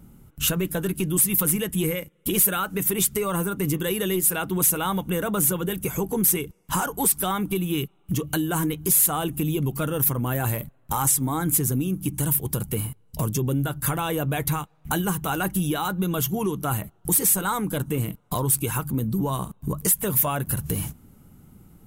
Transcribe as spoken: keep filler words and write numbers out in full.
शब कदर की दूसरी फजीलत यह है कि इस रात में फरिश्ते और हजरत जिब्राईल अलैहिस्सलातु वस्सलाम अपने रब अज़्ज़ा वजल के हुक्म से हर उस काम के लिए जो अल्लाह ने इस साल के लिए मुकर्रर फरमाया है आसमान से जमीन की तरफ उतरते हैं, और जो बंदा खड़ा या बैठा अल्लाह ताला की याद में मशगूल होता है उसे सलाम करते हैं और उसके हक में दुआ व इस्तिग़फ़ार करते हैं।